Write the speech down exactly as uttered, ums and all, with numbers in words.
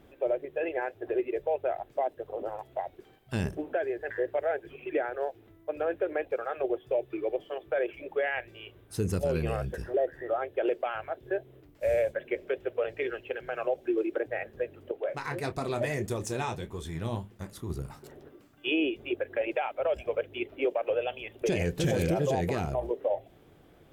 la cittadinanza deve dire cosa ha fatto e cosa non ha fatto. I deputati, ad esempio, del Parlamento siciliano fondamentalmente non hanno questo obbligo, possono stare cinque anni senza fare niente all'estero, anche alle Bahamas, eh, perché spesso e volentieri non c'è nemmeno l'obbligo di presenza in tutto questo. Ma anche al Parlamento, al Senato è così, no? Eh, scusa. Sì, sì, per carità, però dico, per dirti, io parlo della mia esperienza, certo, certo, cioè, non lo so.